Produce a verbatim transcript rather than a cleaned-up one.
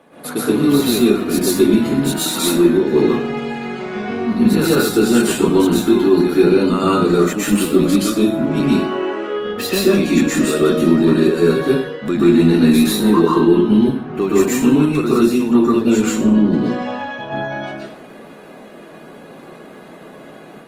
сходила всех представительниц своего пола. Нельзя сказать, чтобы он испытывал к Ирен Агар чувство близкое к любви. Всякие чувства, тем более это, были ненавистны его холодному, точному и поразительно управляющему уму.